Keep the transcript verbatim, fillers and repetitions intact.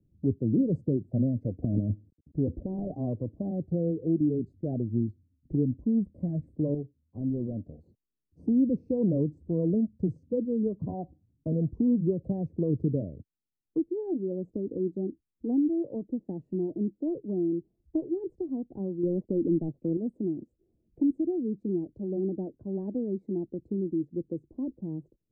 with the Real Estate Financial Planner to apply our proprietary eighty-eight strategies to improve cash flow on your rentals. See the show notes for a link to schedule your call and improve your cash flow today. If you're a real estate agent, lender, or professional in Fort Wayne that wants to help our real estate investor listeners, consider reaching out to learn about collaboration opportunities with this podcast